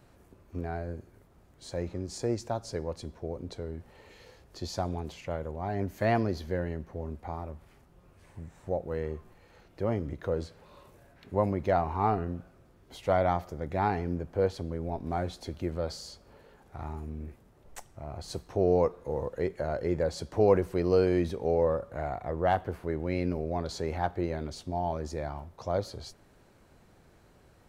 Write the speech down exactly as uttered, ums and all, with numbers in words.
You know, so you can see, start to see what's important to to someone straight away. And family is a very important part of what we're doing, because when we go home straight after the game, the person we want most to give us um, uh, support, or uh, either support if we lose, or uh, a rap if we win, or want to see happy and a smile, is our closest.